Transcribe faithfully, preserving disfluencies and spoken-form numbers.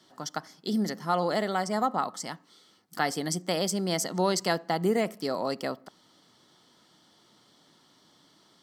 koska ihmiset haluaa erilaisia vapauksia. Kai siinä sitten esimies voisi käyttää direktio-oikeutta.